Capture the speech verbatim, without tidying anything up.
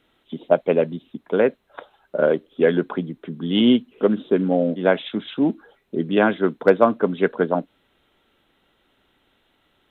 qui s'appelle La Bicyclette, euh, qui a le prix du public. Comme c'est mon village chouchou, eh bien, je le présente comme j'ai présenté